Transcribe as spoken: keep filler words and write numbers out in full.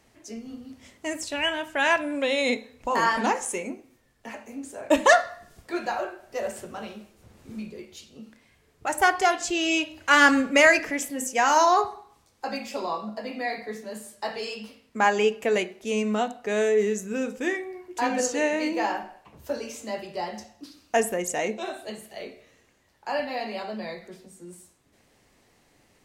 It's trying to frighten me. Whoa, and can I sing? I think so. Good, that would get us some money. Me Dochi. What's up, Dochi? Um, Merry Christmas, y'all. A big shalom, a big Merry Christmas, a big Malika Lekimaka is the thing to a say. A big uh, Feliz Navidad. As they say. As they say. I don't know any other Merry Christmases.